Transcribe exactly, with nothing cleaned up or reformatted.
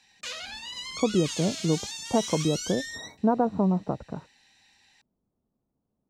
Kobiety lub te kobiety nadal są na statkach.